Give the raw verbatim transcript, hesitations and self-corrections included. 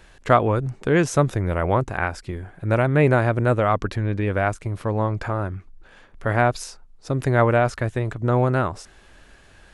Trotwood, there is something that I want to ask you, and that I may not have another opportunity of asking for a long time. Perhaps something I would ask, I think, of no one else.